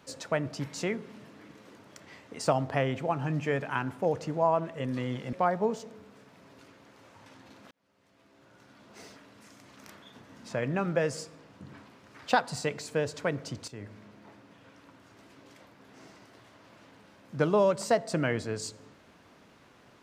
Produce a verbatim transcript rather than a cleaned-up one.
twenty-two. It's on page one hundred forty-one in the in Bibles. So Numbers chapter six, verse twenty-two. The Lord said to Moses,